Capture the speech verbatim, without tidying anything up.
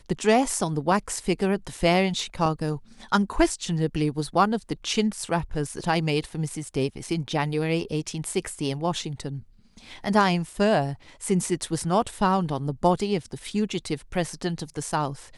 The dress on the wax figure at the fair in Chicago unquestionably was one of the chintz wrappers that I made for Missus Davis in January eighteen sixty in Washington, and I infer, since it was not found on the body of the fugitive President of the South,